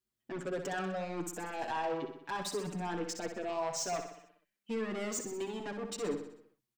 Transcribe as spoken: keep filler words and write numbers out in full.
and for the downloads that I absolutely did not expect at all. So here it is, me number two.